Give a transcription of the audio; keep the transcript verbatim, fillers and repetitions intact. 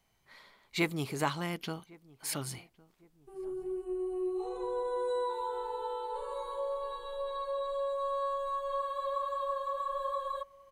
že v nich zahlédl slzy.